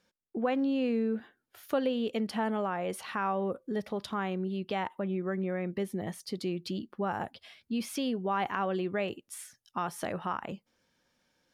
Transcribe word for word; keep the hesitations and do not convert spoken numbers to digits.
when you fully internalize how little time you get when you run your own business to do deep work, you see why hourly rates are so high.